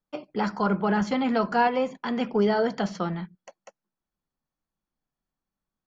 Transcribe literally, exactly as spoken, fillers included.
Las corporaciones locales han descuidado esta zona.